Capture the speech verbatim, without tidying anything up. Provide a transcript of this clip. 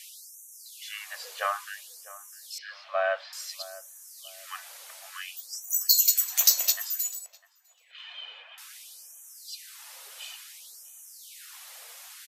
This is Jonathan. Labs.